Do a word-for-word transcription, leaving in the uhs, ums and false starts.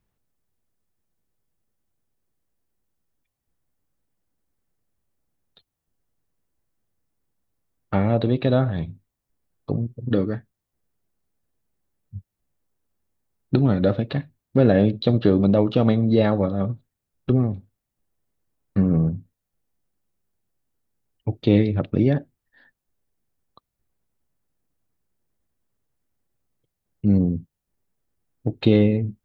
À tôi biết cái đó này, cũng, cũng được á. Đúng rồi, đỡ phải cắt. Với lại trong trường mình đâu cho mang dao vào đâu, đúng không? Ừ, ok, hợp lý á. Ừ, ok.